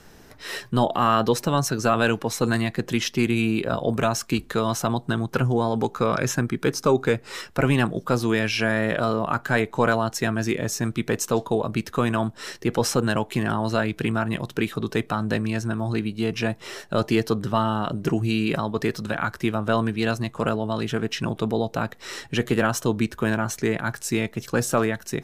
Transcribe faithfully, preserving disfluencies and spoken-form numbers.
No a dostávam sa k záveru, posledné nejaké tri štyri obrázky k samotnému trhu alebo k es and pí päťsto. Prvý nám ukazuje, že aká je korelácia medzi es and pí päťsto a Bitcoinom. Tie posledné roky naozaj primárne od príchodu tej pandémie sme mohli vidieť, že tieto dva druhy alebo tieto dve aktíva veľmi výrazne korelovali, že väčšinou to bolo tak, že keď rastol Bitcoin, rastli aj akcie, keď klesali akcie,